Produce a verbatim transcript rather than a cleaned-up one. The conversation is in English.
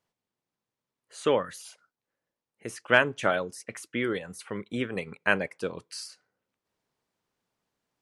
Source: His grandchild's experience from evening anecdotes.